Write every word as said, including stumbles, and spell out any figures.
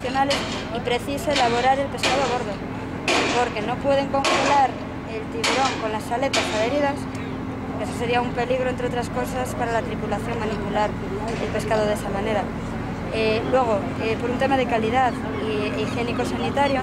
y precisa elaborar el pescado a bordo, porque no pueden congelar el tiburón con las aletas adheridas. Eso sería un peligro, entre otras cosas, para la tripulación manipular el pescado de esa manera. Eh, luego, eh, por un tema de calidad e higiénico-sanitario,